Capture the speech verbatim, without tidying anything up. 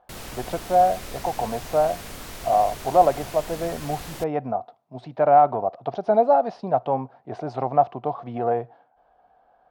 Vy přece jako komise podle legislativy musíte jednat, musíte reagovat. A to přece nezávisí na tom, jestli zrovna v tuto chvíli